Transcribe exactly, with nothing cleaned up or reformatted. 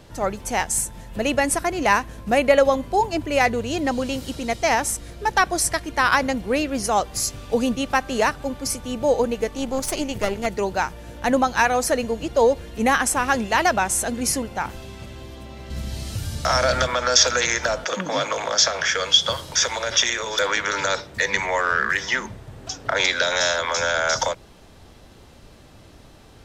test. Maliban sa kanila, may dalawampung empleyado rin na muling ipinatest matapos kakitaan ng gray results o hindi pa tiyak kung positibo o negatibo sa illegal nga droga. Anumang araw sa linggong ito, inaasahang lalabas ang resulta. Ara naman na sa lahi natin kung anong mga sanctions, no? Sa mga G O, we will not anymore renew ang ilang uh, mga